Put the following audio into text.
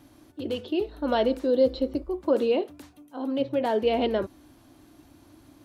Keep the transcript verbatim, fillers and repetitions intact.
ये देखिए हमारी प्यूरी अच्छे से कुक हो रही है। अब हमने इसमें डाल दिया है नमक।